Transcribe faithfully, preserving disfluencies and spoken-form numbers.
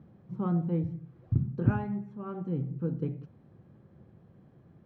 zwanzig, dreiundzwanzig Predict